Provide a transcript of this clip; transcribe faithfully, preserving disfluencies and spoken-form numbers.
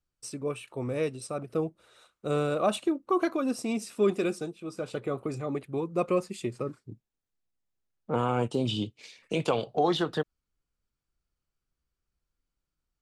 se gosta de comédia, sabe? Então, ah, eu acho que qualquer coisa assim, se for interessante, se você achar que é uma coisa realmente boa, dá pra eu assistir, sabe? Ah, entendi. Então, hoje eu